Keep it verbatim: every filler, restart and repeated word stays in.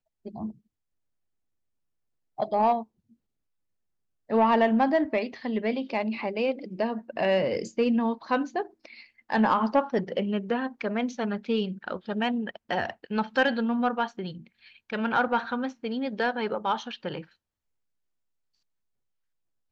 أضعاف. وعلى المدى البعيد خلي بالك، يعني حاليا الذهب آه سي ان هو بخمسة. انا اعتقد ان الذهب كمان سنتين او كمان آه نفترض ان هم اربع سنين، كمان اربع خمس سنين الذهب هيبقى بعشر تلاف.